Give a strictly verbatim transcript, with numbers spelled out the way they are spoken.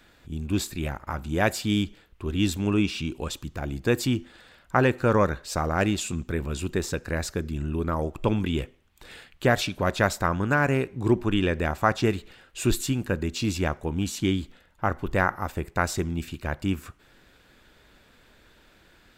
industria aviației, turismului și ospitalității, ale căror salarii sunt prevăzute să crească din luna octombrie. Chiar și cu această amânare, grupurile de afaceri susțin că decizia Comisiei ar putea afecta semnificativ